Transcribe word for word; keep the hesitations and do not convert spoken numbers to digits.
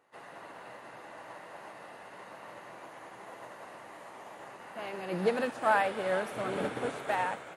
Okay, I'm going to give it a try here, so I'm going to push back.